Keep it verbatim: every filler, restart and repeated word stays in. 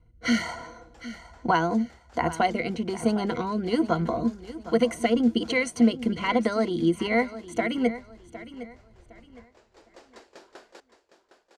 Well, that's why they're introducing an all-new Bumble, with exciting features to make compatibility easier, starting the...